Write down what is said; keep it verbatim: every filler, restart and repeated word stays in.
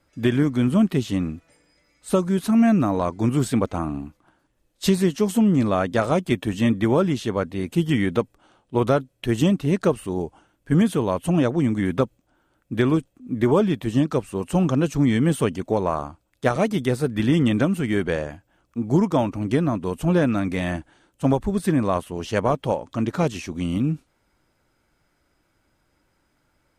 딜루 군존 대신 서규 상면나라 군주 심바탕 치즈 쪽숨니라 야가게 되진 디왈리 시바데 기기 유답 로다 되진 대값수 비미솔라 총야부 연구 유답 딜루 디왈리 되진 값수 총간의 중요미소기 꼬라 야가게 게서 딜리 년담수 유베 구르가운 통계난도 총례난게 정보 푸부스니라소 셰바토 컨디카지 슈긴